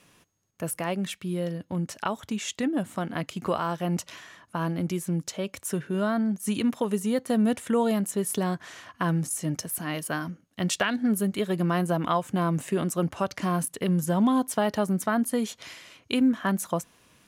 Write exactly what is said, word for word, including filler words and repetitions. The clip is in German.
Das Geigenspiel und auch die Stimme von Akiko Arendt waren in diesem Take zu hören. Sie improvisierte mit Florian Zwissler am Synthesizer. Entstanden sind ihre gemeinsamen Aufnahmen für unseren Podcast im Sommer zwanzig zwanzig im Hans Rost